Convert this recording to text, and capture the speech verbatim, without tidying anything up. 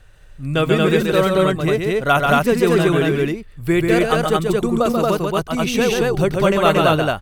नवीन रेस्टॉरंटमध्ये रात्रीच्या जेवणावेळी वेटर आमच्या कुटुंबासोबत अतिशय उद्धटपणे वागला.